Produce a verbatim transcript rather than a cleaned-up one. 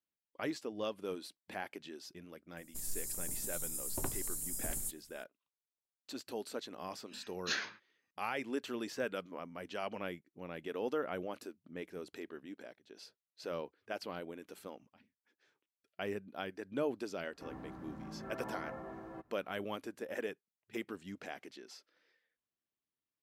I used to love those packages in like ninety-six, ninety-seven, those pay-per-view packages that just told such an awesome story. I literally said uh, my job when I when I get older, I want to make those pay-per-view packages. So that's why I went into film. I, I had I had no desire to like make movies at the time, but I wanted to edit pay-per-view packages.